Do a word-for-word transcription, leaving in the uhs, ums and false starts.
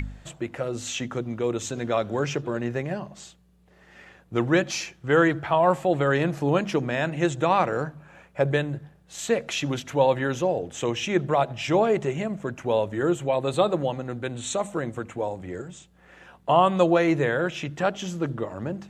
because she couldn't go to synagogue worship or anything else. The rich, very powerful, very influential man, his daughter had been sick. She was twelve years old. So she had brought joy to him for twelve years, while this other woman had been suffering for twelve years. On the way there, she touches the garment,